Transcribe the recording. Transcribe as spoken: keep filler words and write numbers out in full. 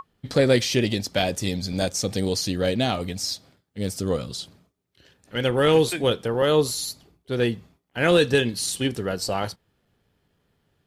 you play like shit against bad teams, and that's something we'll see right now against against the Royals. I mean, the Royals, what, the Royals, do they, I know they didn't sweep the Red Sox.